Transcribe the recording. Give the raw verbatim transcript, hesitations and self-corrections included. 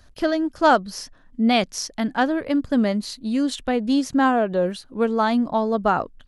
killing clubs, nets, and other implements used by these marauders were lying all about.